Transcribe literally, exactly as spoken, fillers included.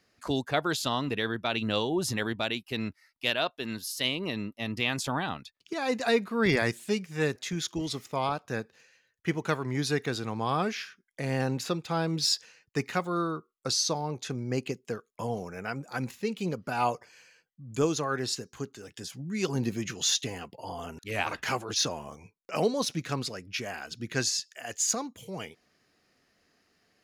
cool cover song that everybody knows and everybody can get up and sing and, and dance around. Yeah, I, I agree. I think that two schools of thought that people cover music as an homage, and sometimes they cover a song to make it their own. And I'm I'm thinking about those artists that put like this real individual stamp on, yeah. on a cover song. It almost becomes like jazz, because at some point